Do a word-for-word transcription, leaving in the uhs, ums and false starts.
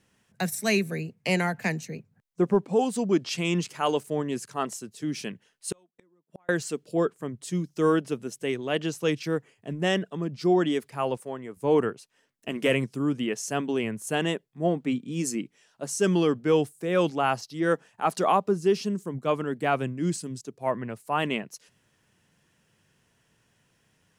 of slavery in our country. The proposal would change California's constitution, so it requires support from two-thirds of the state legislature and then a majority of California voters. And getting through the Assembly and Senate won't be easy. A similar bill failed last year after opposition from Governor Gavin Newsom's Department of Finance.